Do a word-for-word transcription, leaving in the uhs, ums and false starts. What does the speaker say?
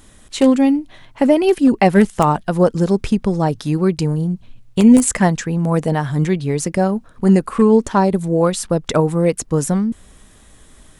Children, have any of you ever thought of what little people like you were doing in this country more than a hundred years ago, when the cruel tide of war swept over its bosom?